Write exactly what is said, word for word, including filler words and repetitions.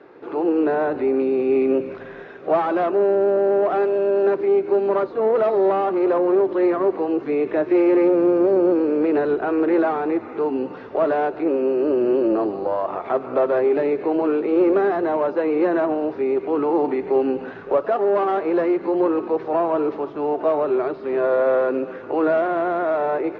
كنتم نادمين. واعلموا أن فيكم رسول الله لو يطيعكم في كثير من الأمر لعنتم ولكن الله حبب إليكم الإيمان وزينه في قلوبكم وكره إليكم الكفر والفسوق والعصيان أولئك,